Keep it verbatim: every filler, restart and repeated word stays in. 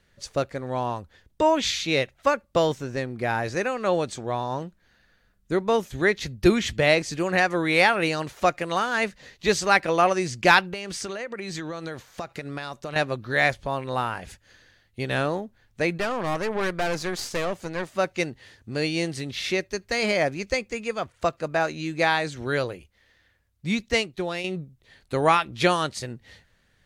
It's fucking wrong. Bullshit. Fuck both of them guys. They don't know what's wrong. They're both rich douchebags who don't have a reality on fucking life, just like a lot of these goddamn celebrities who run their fucking mouth don't have a grasp on life. You know? They don't. All they worry about is their self and their fucking millions and shit that they have. You think they give a fuck about you guys? Really? You think Dwayne The Rock Johnson